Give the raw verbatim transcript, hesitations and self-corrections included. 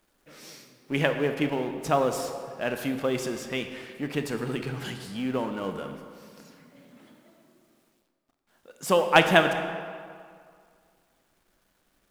We have we have people tell us at a few places, hey, your kids are really good. I'm like, you don't know them. So I have